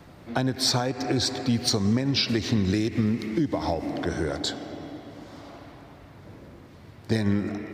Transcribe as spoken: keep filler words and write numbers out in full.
eine Zeit ist, die zum menschlichen Leben überhaupt gehört. Denn